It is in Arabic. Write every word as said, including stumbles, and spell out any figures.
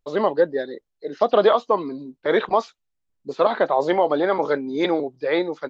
عظيمه بجد يعني. الفتره دي اصلا من تاريخ مصر بصراحه كانت عظيمه، ومليانه مغنيين ومبدعين وفنانين